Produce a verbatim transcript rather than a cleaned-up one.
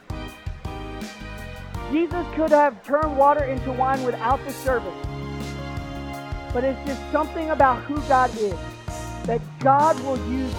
Jesus could have turned water into wine without the service. But it's just something about who God is, that God will use